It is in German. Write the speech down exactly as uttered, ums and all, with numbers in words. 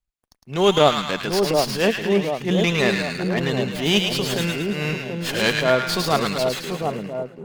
Nur dann wird es uns wirklich gelingen, einen Weg zu finden, Völker zusammenzuführen.